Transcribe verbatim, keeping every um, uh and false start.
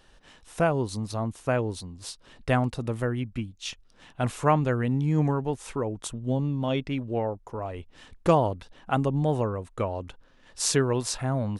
thousands on thousands, down to the very beach, and from their innumerable throats one mighty war cry, God and the Mother of God. Cyril's hounds